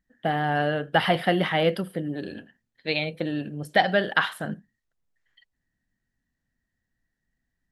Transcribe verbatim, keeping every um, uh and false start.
فده هيخلي حياته في ال... في- يعني في المستقبل احسن.